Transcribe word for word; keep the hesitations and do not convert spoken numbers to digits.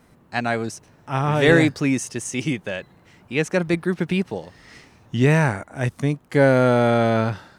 And I was uh, very yeah. pleased to see that you guys got a big group of people. Yeah, I think uh,